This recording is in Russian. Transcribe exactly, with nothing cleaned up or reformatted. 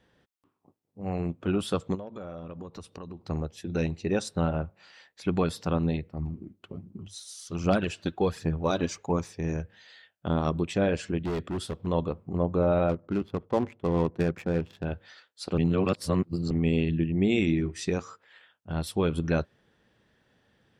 М, Плюсов много, работа с продуктом это всегда интересно с любой стороны. Там, т- с- жаришь ты кофе, варишь кофе, а, обучаешь людей, плюсов много. Много плюсов в том, что ты общаешься с разными людьми, и у всех а, свой взгляд.